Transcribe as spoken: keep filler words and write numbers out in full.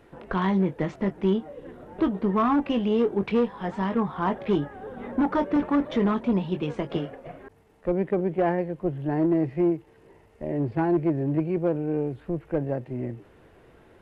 काल ने दस्तक दी तो दुआओं के लिए उठे हजारों हाथ भी मुकद्दर को चुनौती नहीं दे सके। कभी कभी क्या है कि कुछ लाइनें ऐसी इंसान की जिंदगी पर सूट कर जाती हैं